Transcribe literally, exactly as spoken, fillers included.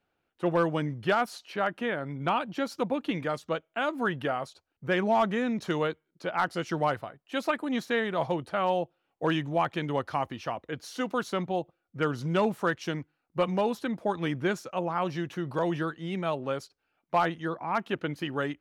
to where when guests check in, not just the booking guest, but every guest, they log into it to access your Wi-Fi. Just like when you stay at a hotel or you walk into a coffee shop. It's super simple. There's no friction. But most importantly, this allows you to grow your email list by your occupancy rate